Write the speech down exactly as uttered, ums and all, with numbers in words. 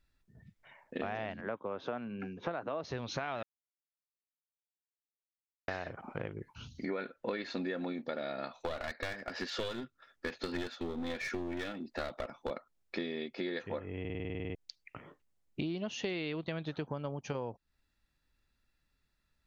Eh, Bueno, loco, son, son las doce, es un sábado. Claro, eh, igual hoy es un día muy para jugar. Acá hace sol, pero estos días hubo media lluvia y estaba para jugar. ¿Qué, qué querés jugar? sí. Y no sé, últimamente estoy jugando mucho